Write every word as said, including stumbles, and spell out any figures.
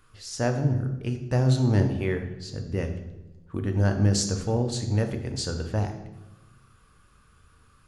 Seven or eight thousand men here, said Dick, who did not miss the full significance of the fact.